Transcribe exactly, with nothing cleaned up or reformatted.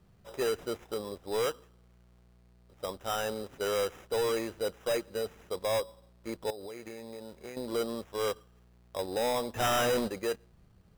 Healthcare systems work. Sometimes there are stories that frighten us about people waiting in England for a long time to get